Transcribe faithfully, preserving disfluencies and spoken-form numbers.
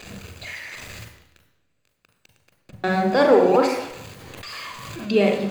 Nah, terus dia